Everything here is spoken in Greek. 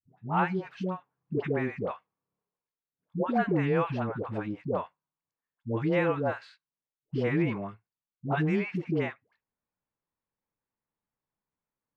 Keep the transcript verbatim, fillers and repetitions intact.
άγευστο και περιττό. Όταν τελειώσαμε το φαγητό, ο γέροντας Χερίμων αντιλήφθηκε